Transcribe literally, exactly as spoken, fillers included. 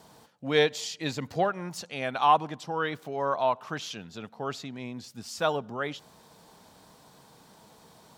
which is important and obligatory for all Christians. And of course, he means the celebration